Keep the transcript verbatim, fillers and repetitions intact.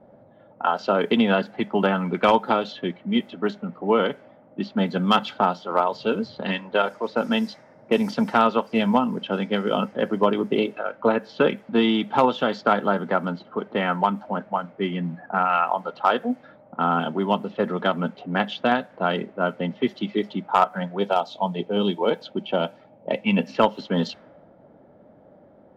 Uh, so any of those people down in the Gold Coast who commute to Brisbane for work, this means a much faster rail service. And, uh, of course, that means getting some cars off the M one, which I think everyone, everybody would be uh, glad to see. The Palaszczuk State Labor government's put down one point one billion dollars uh, on the table. Uh, we want the federal government to match that. They, they've been fifty-fifty partnering with us on the early works, which are, in itself has been a